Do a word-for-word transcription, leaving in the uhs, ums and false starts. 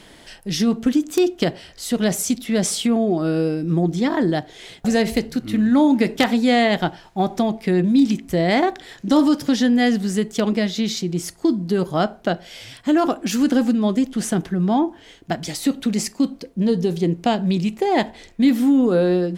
géopolitique, sur la situation euh, mondiale. Vous avez fait toute une longue carrière en tant que militaire. Dans votre jeunesse, vous étiez engagé chez les Scouts d'Europe. Alors, je voudrais vous demander tout simplement, bah, bien sûr, tous les scouts ne deviennent pas militaires, mais vous, euh,